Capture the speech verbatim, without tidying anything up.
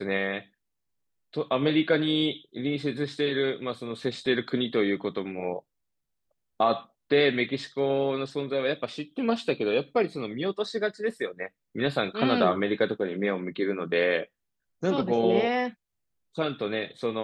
ですね。と、アメリカに隣接している、まあその接している国ということもあって、メキシコの存在はやっぱ知ってましたけど、やっぱりその見落としがちですよね。皆さんうカナダ、アん。メリカとかに目を向けるので、なんかそうですこね。う、ちゃんとね、その